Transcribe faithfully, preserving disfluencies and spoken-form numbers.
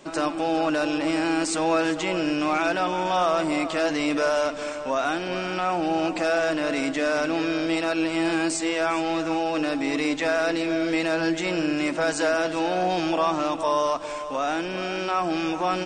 تقول الإنس والجن على الله كذبا وأنه كان رجال من الإنس يعوذون برجال من الجن فزادوهم رهقا وأنهم ظنوا